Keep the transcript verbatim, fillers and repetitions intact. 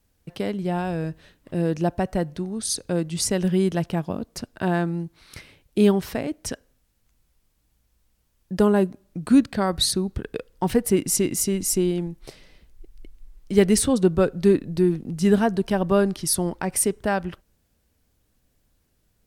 laquelle il y a euh, euh, de la patate douce, euh, du céleri et de la carotte. Euh, et en fait, dans la good carb soup, en fait, c'est, c'est, c'est, c'est... il y a des sources de, de, de, d'hydrates de carbone qui sont acceptables